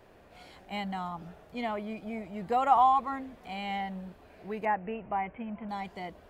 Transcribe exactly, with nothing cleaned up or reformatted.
And, um, you know, you, you, you go to Auburn, and we got beat by a team tonight that